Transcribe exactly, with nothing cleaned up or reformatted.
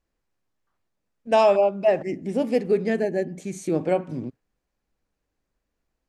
No, vabbè, mi, mi sono vergognata tantissimo, però mm,